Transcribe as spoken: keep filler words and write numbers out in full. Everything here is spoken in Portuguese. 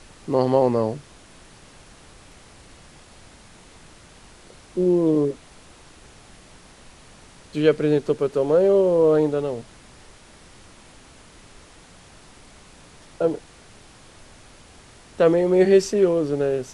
Normal não. Hum, tu já apresentou pra tua mãe ou ainda não? Tá, tá meio, meio receoso, né?